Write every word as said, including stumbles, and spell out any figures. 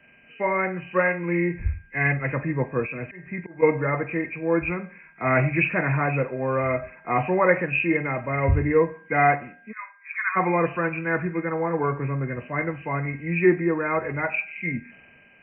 fun, friendly, and like a people person. I think people will gravitate towards him. Uh, he just kind of has that aura. Uh, from what I can see in that bio video, that, you know, he's going to have a lot of friends in there. People are going to want to work with him. They're going to find him fun. He's easy to be around, and that's key.